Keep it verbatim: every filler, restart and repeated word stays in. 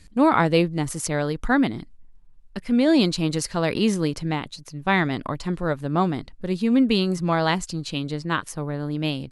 nor are they necessarily permanent. A chameleon changes color easily to match its environment or temper of the moment, but a human being's more lasting change is not so readily made.